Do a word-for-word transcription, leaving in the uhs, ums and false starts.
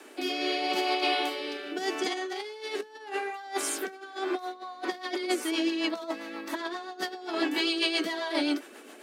but deliver us from all that is evil. Hallowed be thy name.